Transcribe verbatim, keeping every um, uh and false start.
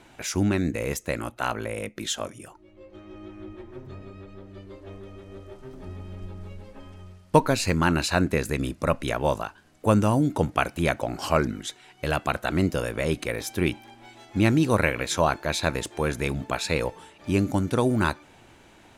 Resumen de este notable episodio. Pocas semanas antes de mi propia boda, cuando aún compartía con Holmes el apartamento de Baker Street, mi amigo regresó a casa después de un paseo y encontró una